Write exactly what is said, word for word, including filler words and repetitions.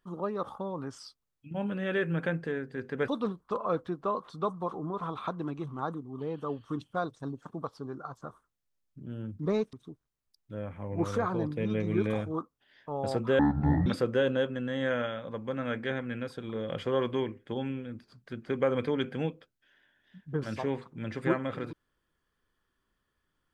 صغير خالص. المهم ان هي لقيت مكان ت- ت- تبات. فضلت ت- تد- تدبر امورها لحد ما جه ميعاد الولاده، وبالفعل خلفته بس للاسف مم. ماتت. لا حول ولا قوة وفعلا إلا يجي بالله. يدخل. اه. أصدق ما صدق ان يا ابني ان هي ربنا نجاها من الناس الاشرار دول، تقوم ت- ت- بعد ما تولد تموت. ما نشوف بالظبط. ما نشوف يا عم اخرة.